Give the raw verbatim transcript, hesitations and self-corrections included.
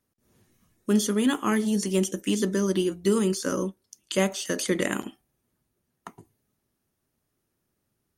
When Serena argues against the feasibility of doing so, Jack shuts her down.